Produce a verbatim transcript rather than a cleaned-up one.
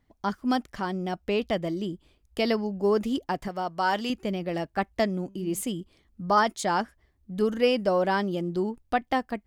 ಅಹ್ಮದ್ ಖಾನ್‌ನ ಪೇಟದಲ್ಲಿ ಕೆಲವು ಗೋಧಿ ಅಥವಾ ಬಾರ್ಲಿ ತೆನೆಗಳ ಕಟ್ಟನ್ನು ಇರಿಸಿ ಬಾದ್‌ಷಾಹ್, ದುರ್ರ್-ಇ-ದೌರಾನ್ ಎಂದು ಪಟ್ಟ ಕಟ್ಟಿದನು.